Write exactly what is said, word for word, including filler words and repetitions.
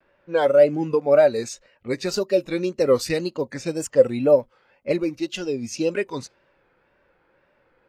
Raimundo Morales rechazó que el tren interoceánico que se descarriló el veintiocho de diciembre con